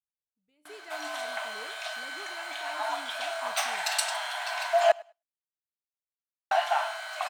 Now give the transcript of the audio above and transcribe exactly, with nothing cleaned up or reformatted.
बेसी जानकारीक लेल लघु व्यवसाय समूह सँ पूछू।